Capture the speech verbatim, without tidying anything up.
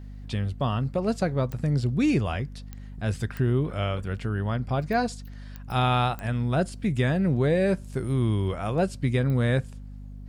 James Bond, but let's talk about the things we liked as the crew of the Retro Rewind podcast. Uh, and let's begin with, ooh, uh, let's begin with